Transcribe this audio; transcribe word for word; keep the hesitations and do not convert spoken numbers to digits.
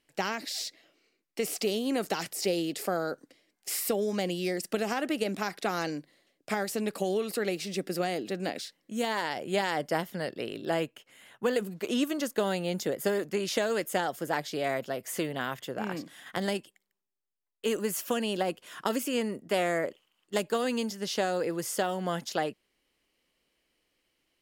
that, the stain of that stayed for so many years. But it had a big impact on Paris and Nicole's relationship as well, didn't it? Yeah, yeah, definitely. Like, well, even just going into it. So the show itself was actually aired like soon after that. Mm. And like, it was funny, like obviously in their, like going into the show, it was so much like